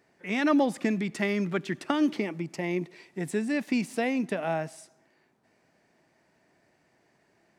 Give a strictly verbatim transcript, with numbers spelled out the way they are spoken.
Animals can be tamed, but your tongue can't be tamed. It's as if he's saying to us,